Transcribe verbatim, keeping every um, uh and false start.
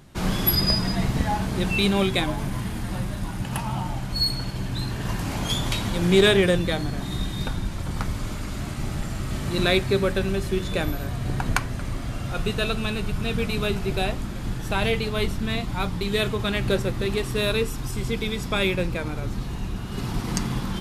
ये pin hole camera, ये mirror hidden camera है, ये लाइट के बटन में स्विच कैमरा है। अभी तक मैंने जितने भी डिवाइस दिखाए सारे डिवाइस में आप डी वी आर को कनेक्ट कर सकते हैं। ये सारे सी C T V spy hidden cameras.